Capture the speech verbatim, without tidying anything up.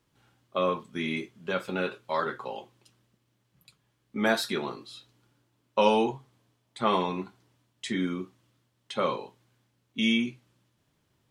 of the definite article. Masculines: o, tone, to, toe. E,